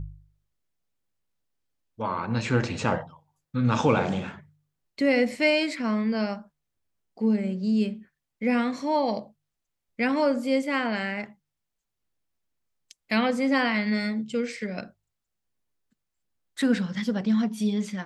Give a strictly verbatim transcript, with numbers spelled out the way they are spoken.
哇，那确实挺吓人的。那那后来呢？对，非常的诡异。然后，然后接下来，然后接下来呢，就是这个时候他就把电话接起来。